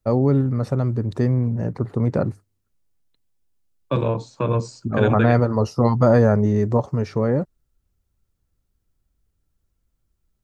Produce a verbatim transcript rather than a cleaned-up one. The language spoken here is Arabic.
اول مثلا بمتين تلتمية الف. خلاص خلاص، لو الكلام ده هنعمل جميل. مشروع بقى يعني ضخم شوية.